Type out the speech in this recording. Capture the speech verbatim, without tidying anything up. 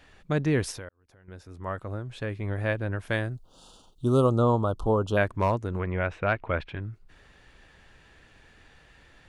"My dear sir," returned Missus Markleham, shaking her head and her fan, "you little know my poor Jack Maldon when you ask that question."